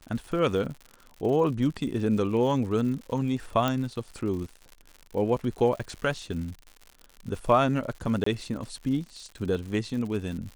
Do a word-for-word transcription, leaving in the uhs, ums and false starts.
And further, all beauty is in the long run only fineness of truth, or what we call expression, the finer accommodation of speech to that vision within.